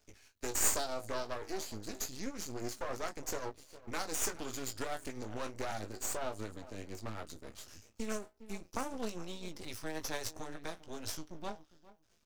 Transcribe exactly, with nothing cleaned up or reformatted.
that solved all our issues. It's usually, as far as I can tell, not as simple as just drafting the one guy that solves everything, is my observation. You know, you probably need a franchise quarterback to win a Super Bowl,